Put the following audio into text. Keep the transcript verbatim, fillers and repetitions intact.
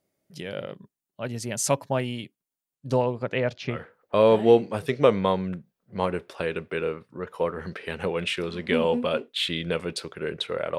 hogy az ilyen szakmai dolgokat értsék. Oh, well, I think my mom might have played a bit of recorder and piano when she was a girl, mm-hmm. but she never took it into her at